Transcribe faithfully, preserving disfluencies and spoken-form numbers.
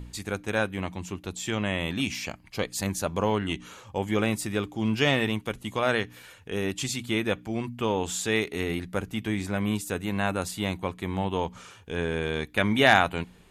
Si tratterà di una consultazione liscia, cioè senza brogli o violenze di alcun genere. In particolare eh, ci si chiede appunto se eh, il partito islamista di Ennahda sia in qualche modo eh, cambiato.